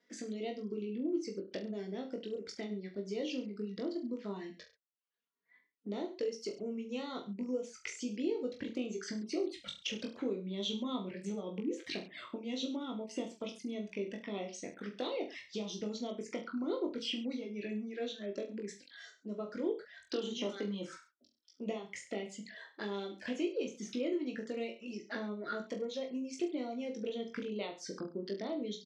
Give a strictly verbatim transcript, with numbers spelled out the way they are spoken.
со мной рядом были люди вот тогда, да, которые постоянно меня поддерживали, говорили: да, так бывает. Да, то есть у меня было к себе вот претензии к своему телу, типа, что такое, у меня же мама родила быстро, у меня же мама вся спортсменка и такая вся крутая, я же должна быть как мама, почему я не, не рожаю так быстро? Но вокруг... Тоже часто миф. Да, кстати. Хотя есть исследования, которые отображают, не исследования, они отображают корреляцию какую-то, да, между